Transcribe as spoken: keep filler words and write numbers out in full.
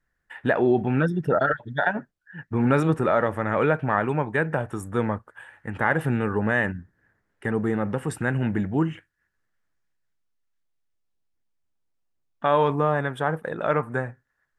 لا، وبمناسبة القرف بقى، بمناسبة القرف انا هقول لك معلومة بجد هتصدمك. انت عارف ان الرومان كانوا بينضفوا اسنانهم بالبول؟ اه والله انا مش عارف ايه القرف ده.